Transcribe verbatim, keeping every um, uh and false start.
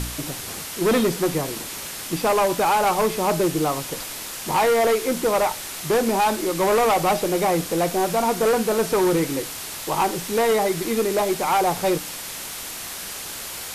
ولي الاسم كاري إن شاء الله تعالى هوش هذا يدلابته معايا لي أنت وراء بمهان يقول الله باشا نجاهي لكن هذا هذا لن دلسه ورجلي وعن إسلامه بإذن الله تعالى خير